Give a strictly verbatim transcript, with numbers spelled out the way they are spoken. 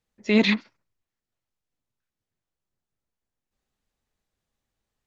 كتير.